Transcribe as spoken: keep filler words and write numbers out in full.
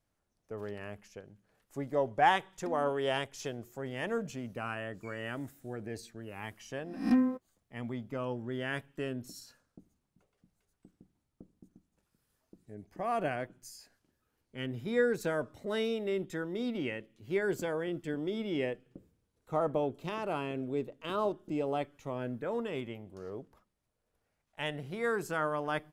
the reaction. If we go back to our reaction free energy diagram for this reaction, and we go reactants and products, and here's our plain intermediate. Here's our intermediate carbocation without the electron donating group. And here's our electron